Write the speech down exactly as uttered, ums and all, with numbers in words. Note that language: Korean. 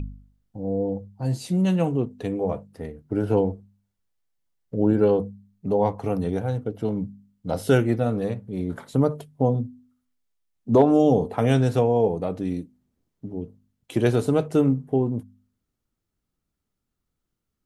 어, 한 십 년 정도 된 것 같아. 그래서 오히려 너가 그런 얘기를 하니까 좀 낯설긴 하네. 이 스마트폰 너무 당연해서 나도 이, 뭐, 길에서 스마트폰